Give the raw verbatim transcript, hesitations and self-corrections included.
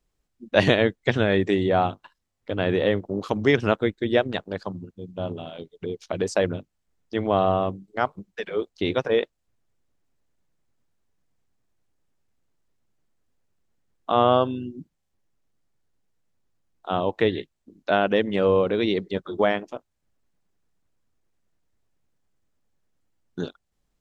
Tại em- cái này thì à, cái này thì em cũng không biết là nó có, có dám nhận hay không, nên là, là để, phải để xem nữa. Nhưng mà ngắm thì được, chỉ có thể um, à, ok vậy, à, để em nhờ, để có gì em nhờ người quan phát.